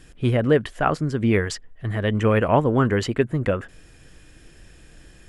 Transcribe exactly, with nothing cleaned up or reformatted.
He had lived thousands of years, and had enjoyed all the wonders he could think of.